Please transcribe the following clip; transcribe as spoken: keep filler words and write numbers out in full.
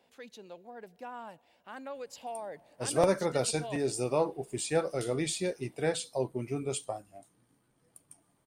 Es va decretar set dies de dol oficial a Galícia i tres al conjunt d'Espanya.